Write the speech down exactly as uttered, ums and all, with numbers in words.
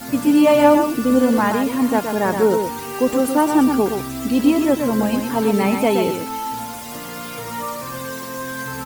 पिटिरियायाव धोरोमारि हान्जाफोराबो गथ'सा सानखौ गिदिर रोखोमै फालिनाय जायो।